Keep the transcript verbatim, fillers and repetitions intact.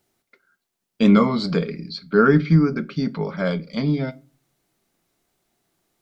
In those days, very few of the people had any idea